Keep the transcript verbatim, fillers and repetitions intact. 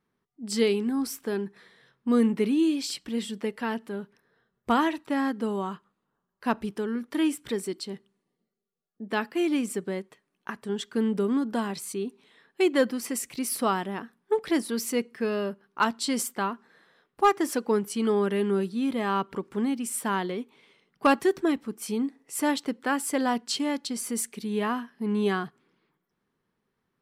Jane Austen, Mândrie și prejudecată, partea a doua, capitolul treisprezece. Dacă Elizabeth, atunci când domnul Darcy îi dăduse scrisoarea, nu crezuse că acesta poate să conțină o reînnoire a propunerii sale, cu atât mai puțin se așteptase la ceea ce se scria în ea.